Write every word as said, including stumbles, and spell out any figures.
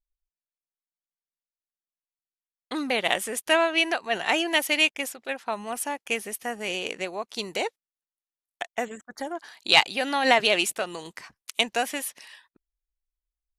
Verás, estaba viendo, bueno, hay una serie que es súper famosa, que es esta de The Walking Dead. ¿Has escuchado? Ya, yo no la había visto nunca. Entonces,